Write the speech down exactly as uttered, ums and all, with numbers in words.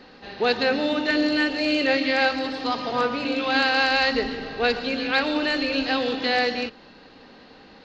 وثمود الذين جابوا الصخر بالواد وفرعون ذي الأوتاد